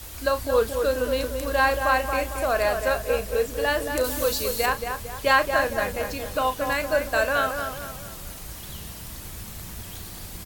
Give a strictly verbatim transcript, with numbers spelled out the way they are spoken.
इतलो फोर्स करूनय पुराय पार्टेंत सोऱ्याचो एकच ग्लास घेवन बशिल्ल्या त्या तरणाट्याची तोखणाय करतालो हांव.